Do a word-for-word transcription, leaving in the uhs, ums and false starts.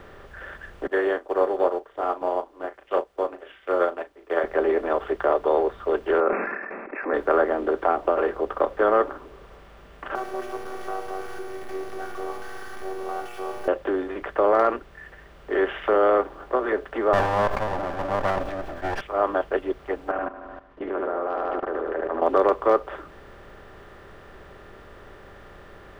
Ugye ilyenkor a rovarok száma megcsappan, és nekik el kell érni Afrikába ahhoz, hogy ismét elegendő táplálékot kapjanak. Hát most a számosségnek a vonulása tetőzik talán, és azért kívánom a madárgyűjtésre, mert egyébként nem igazán látjuk a madarakat.